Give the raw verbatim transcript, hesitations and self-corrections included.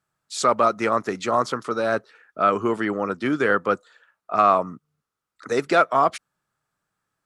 sub out Deontay Johnson for that, uh, whoever you want to do there. But um, they've got options.